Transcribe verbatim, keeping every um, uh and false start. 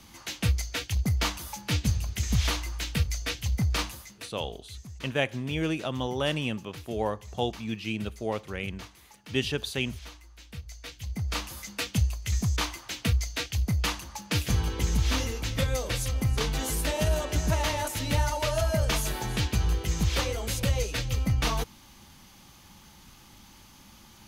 Souls. In fact, nearly a millennium before Pope Eugene the Fourth reigned, Bishop Saint